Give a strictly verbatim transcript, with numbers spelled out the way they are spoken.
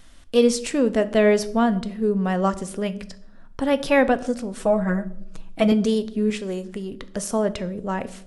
It is true that there is one to whom my lot is linked, but I care but little for her, and indeed usually lead a solitary life.